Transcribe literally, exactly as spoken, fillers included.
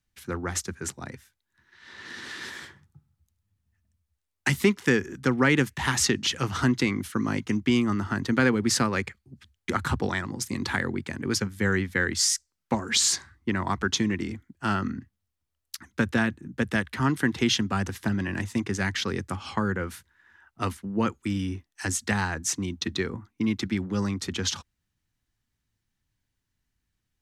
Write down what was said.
for the rest of his life. I think the the rite of passage of hunting for Mike and being on the hunt, and by the way, we saw like a couple animals the entire weekend. It was a very, very sparse, you know, opportunity. Um, but that but that confrontation by the feminine, I think, is actually at the heart of of what we as dads need to do. You need to be willing to just